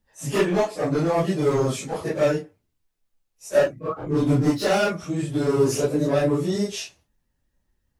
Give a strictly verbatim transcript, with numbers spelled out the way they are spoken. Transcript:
C'est quel nom qui t'a donné envie de supporter Paris? C'est de Beckham, plus de Zlatan Ibrahimovic?